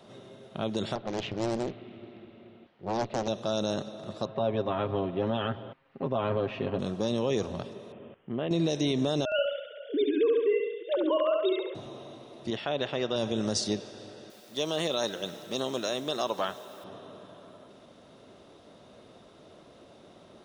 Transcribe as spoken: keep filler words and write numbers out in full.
عبد الحق الإشبيلي، وهكذا قال الخطابي ضعفه جماعة وضعفه الشيخ الألباني وغيره. من الذي منع في حال حيضها في المسجد؟ جماهير أهل العلم منهم الأئمة الأربعة.